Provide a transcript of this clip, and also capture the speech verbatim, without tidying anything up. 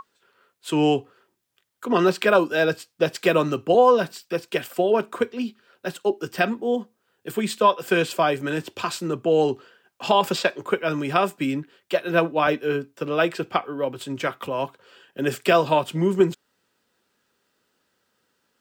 So, come on, let's get out there. Let's let's get on the ball. Let's let's get forward quickly. Let's up the tempo. If we start the first five minutes passing the ball half a second quicker than we have been, getting it out wide to, to the likes of Patrick Robertson, Jack Clark, and if Gelhardt's movements